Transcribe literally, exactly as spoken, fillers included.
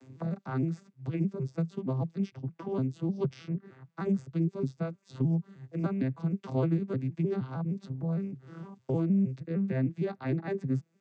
Weil Angst bringt uns dazu, überhaupt in Strukturen zu rutschen. Angst bringt uns dazu, immer mehr Kontrolle über die Dinge haben zu wollen. Und äh, während wir ein einziges